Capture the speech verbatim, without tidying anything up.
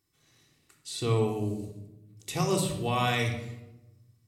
So tell us why